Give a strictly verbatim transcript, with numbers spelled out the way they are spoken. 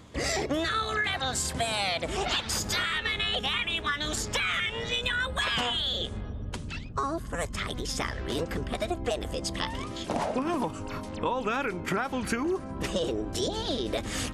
No little spared. Exterminate anyone who stands in your way. All for a tidy salary and competitive benefits package. Wow, all that and travel too? Indeed.